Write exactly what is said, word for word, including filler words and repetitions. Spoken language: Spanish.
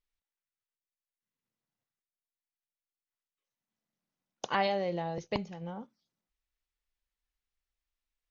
Ah, ya de la despensa, ¿no?